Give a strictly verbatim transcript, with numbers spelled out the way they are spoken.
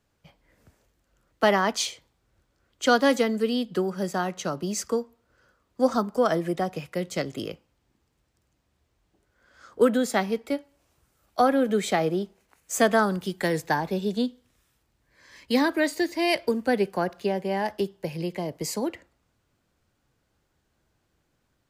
پر آج چودہ جنوری دو ہزار چوبیس کو وہ ہم کو الوداع کہہ کر چل دیے۔ اردو ساہتیہ اور اردو شاعری سدا ان کی قرضدار رہے گی۔ یہاں پرستت ہے ان پر ریکارڈ کیا گیا ایک پہلے کا ایپیسوڈ۔